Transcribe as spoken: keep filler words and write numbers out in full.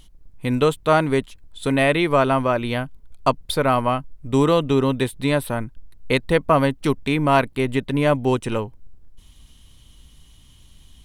ਹਿੰਦੁਸਤਾਨ ਵਿਚ ਸੁਨਹਿਰੀ ਵਾਲਾਂ ਵਾਲੀਆਂ ਅਪਸਰਾਵਾਂ ਦੂਰੋਂ ਦੂਰੋਂ ਦਿਸਦੀਆਂ ਸਨ, ਏਥੇ ਭਾਵੇਂ ਝੁੱਟੀ ਮਾਰ ਕੇ ਜਿਤਨੀਆਂ ਬੋਚ ਲਓ.